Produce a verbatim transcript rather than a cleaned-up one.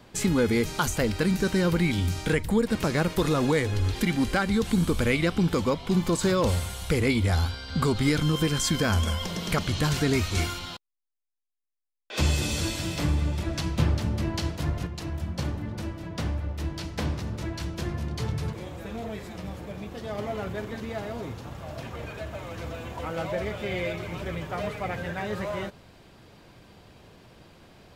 diecinueve hasta el treinta de abril. Recuerda pagar por la web tributario punto pereira punto gob punto co. Pereira, Gobierno de la Ciudad, Capital del Eje. ¿Nos permite llevarlo al albergue el día de hoy? Al albergue que implementamos para que nadie se quede.